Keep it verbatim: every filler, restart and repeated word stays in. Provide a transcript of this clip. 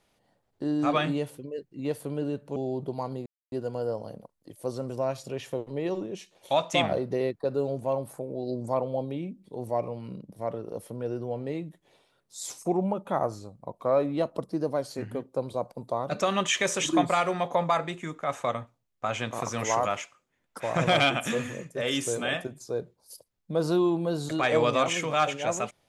Está uh, bem. E, a e a família depois de uma amiga da Madalena. E fazemos lá as três famílias. Ótimo. Pá, a ideia é cada um levar um, levar um amigo, levar, um, levar a família de um amigo. Se for uma casa, ok? E a partida vai ser aquilo que estamos a apontar. Então não te esqueças de comprar uma com barbecue cá fora. Para a gente ah, fazer um claro, churrasco. Claro, vai ter de ser, vai ter é de isso, ser, né? Vai ter de ser. Mas, mas Epá, eu adoro churrasco, já sabes.